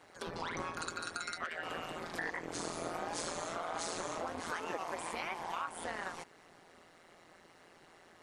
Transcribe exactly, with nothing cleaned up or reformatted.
one hundred percent awesome.